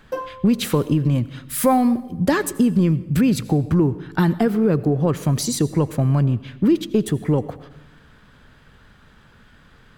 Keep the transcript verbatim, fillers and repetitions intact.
reach for evening. From that evening, breeze go blow and everywhere go hot from six o'clock for morning reach eight o'clock.